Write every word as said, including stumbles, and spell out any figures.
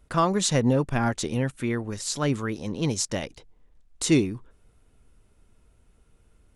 Congress had no power to interfere with slavery in any state. two.